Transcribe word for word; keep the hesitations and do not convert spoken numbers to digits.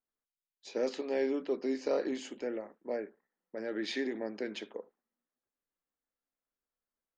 Zehaztu nahi dut Oteiza hil zutela, bai, baina bizirik mantentzeko.